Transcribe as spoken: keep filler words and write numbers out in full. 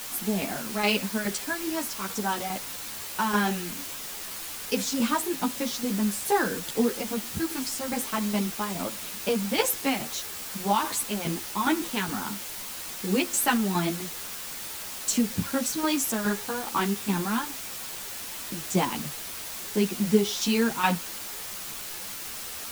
there, right? Her attorney has talked about it. Um, if she hasn't officially been served, or if a proof of service hadn't been filed, if this bitch walks in on camera with someone to personally serve her on camera, dead. Like, the sheer odd.